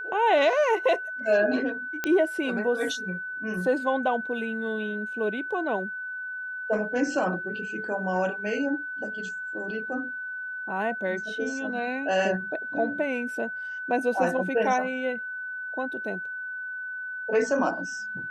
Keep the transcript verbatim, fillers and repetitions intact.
Ah, é? É, E é assim, bem você- pertinho. Hum, vocês vão dar um pulinho em Floripa ou não? estamos pensando, porque fica uma hora e meia daqui de Floripa. Ah, é A gente tá pertinho, pensando. né? É, Compe- é. Compensa. Mas vocês Ai, vão ficar compensa? aí quanto tempo? Três semanas.